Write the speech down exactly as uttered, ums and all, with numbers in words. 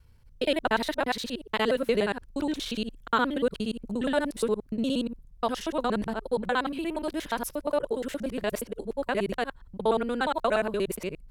অশ্বগন্ধা ও ব্রাহ্মী মধু স্বাস্থ্যকর ঔষধের গাছের উপকারিতা বর্ণনা করা হয়েছে।